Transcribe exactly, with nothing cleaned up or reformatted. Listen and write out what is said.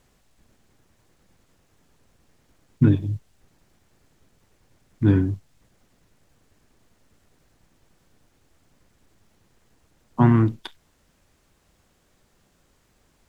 네, 네. 음,